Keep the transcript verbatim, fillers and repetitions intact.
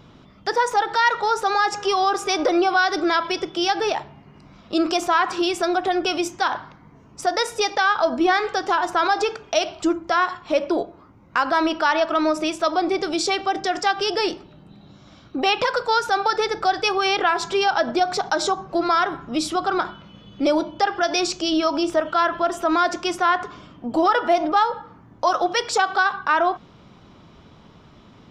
तथा सरकार को समाज की ओर से धन्यवाद ज्ञापित किया गया। इनके साथ ही संगठन के विस्तार, सदस्यता अभियान तथा सामाजिक एकजुटता हेतु आगामी कार्यक्रमों से संबंधित विषय पर चर्चा की गई। बैठक को संबोधित करते हुए राष्ट्रीय अध्यक्ष अशोक कुमार विश्वकर्मा ने उत्तर प्रदेश की योगी सरकार पर समाज के साथ घोर भेदभाव और उपेक्षा का आरोप